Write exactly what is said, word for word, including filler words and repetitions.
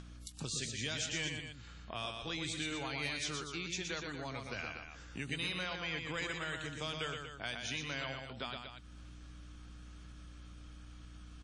a suggestion, uh, please do. I answer each and every one of them. You can email me at great american thunder at gmail dot com.